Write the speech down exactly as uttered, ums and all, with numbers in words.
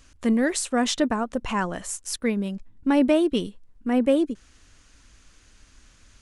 The nurse rushed about the palace, screaming, "My baby! My baby!"